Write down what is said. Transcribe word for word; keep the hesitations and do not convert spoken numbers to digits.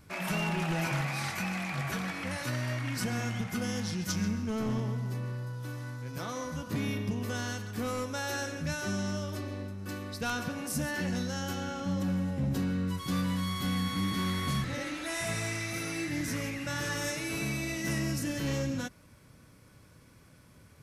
He's had the pleasure to know, and all the people that come and go stop and say hello. Hey, ladies in my ears and in my